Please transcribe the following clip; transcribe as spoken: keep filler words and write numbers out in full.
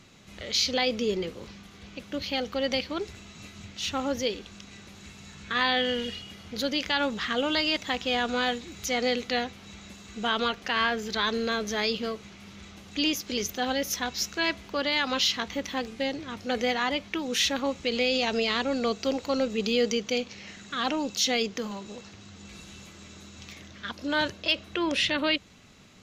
সেলাই দিয়ে নেব। একটু খেয়াল করে দেখুন, সহজেই। আর যদি কারো ভালো লেগে থাকে আমার চ্যানেলটা বা আমার কাজ, রান্না, যাই হোক, প্লিজ প্লিজ তাহলে সাবস্ক্রাইব করে আমার সাথে থাকবেন। আপনাদের আরেকটু উৎসাহ পেলেই আমি আরও নতুন কোনো ভিডিও দিতে আরও উৎসাহিত হব। আপনার একটু উৎসাহই